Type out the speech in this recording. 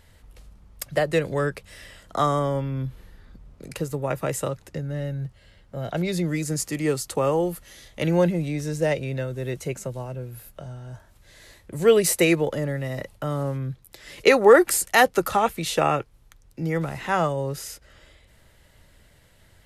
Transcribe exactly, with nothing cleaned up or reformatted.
that didn't work um, because the Wi-Fi sucked. And then uh, I'm using Reason Studios twelve. Anyone who uses that, you know that it takes a lot of uh, really stable internet. Um, it works at the coffee shop near my house.